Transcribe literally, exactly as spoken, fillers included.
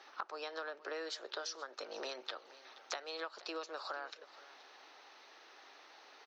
apoyando el empleo y sobre todo su mantenimiento. También el objetivo es mejorar